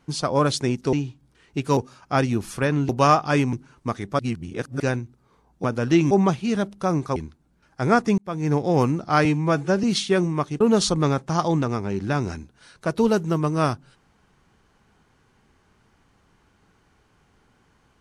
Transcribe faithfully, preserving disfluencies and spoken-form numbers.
sa oras na ito. Ikaw, are you friendly? O ba ay makipag-ibigan o madaling o mahirap kang kawin? Ang ating Panginoon ay madali siyang makitulong sa mga tao nangangailangan, katulad ng mga